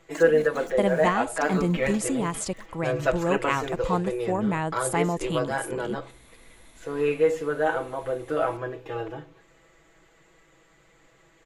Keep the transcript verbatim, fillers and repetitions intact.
that a vast and enthusiastic grin broke out upon the four mouths simultaneously. So, hige siwada amma bantu ammani kelada.